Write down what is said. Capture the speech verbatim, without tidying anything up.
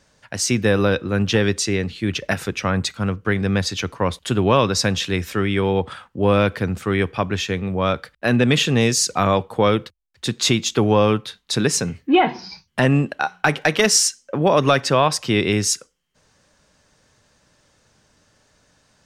I see their longevity and huge effort trying to kind of bring the message across to the world, essentially, through your work and through your publishing work. And the mission is, I'll quote, to teach the world to listen. Yes. And I, I guess what I'd like to ask you is,